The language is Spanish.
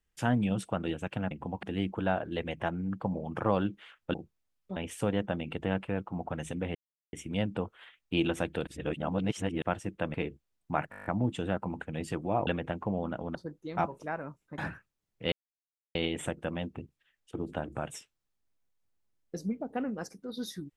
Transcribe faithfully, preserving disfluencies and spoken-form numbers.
años, cuando ya saquen la como película, le metan como un rol, o una historia también que tenga que ver como con ese envejecimiento y los actores, se lo llamamos y parce también que marca mucho, o sea, como que uno dice, wow, le metan como una, una, Paso el ah, tiempo, claro. eh, exactamente, es brutal, parce. Es muy bacano y más que todo su